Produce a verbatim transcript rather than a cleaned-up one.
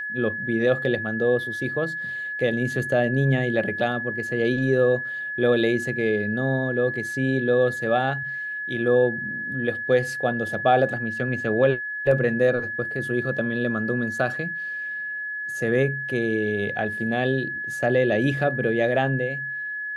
los videos que les mandó sus hijos, que al inicio está de niña y le reclama porque se haya ido, luego le dice que no, luego que sí, luego se va, y luego después cuando se apaga la transmisión y se vuelve a prender después que su hijo también le mandó un mensaje, se ve que al final sale la hija, pero ya grande,